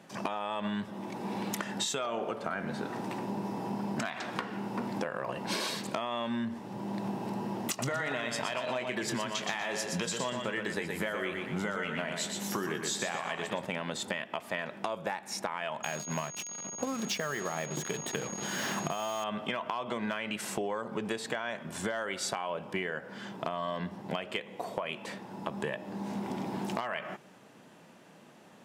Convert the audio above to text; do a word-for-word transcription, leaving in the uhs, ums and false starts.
Um, so what time is it? Nah, they're early. Um, very nice. I don't like it as much as this one, but it is a very, very nice fruited stout. I just don't think I'm a fan, a fan of that style as much. Although the cherry rye was good too. Um, you know, I'll go ninety-four with this guy. Very solid beer. Um, like it quite a bit. All right.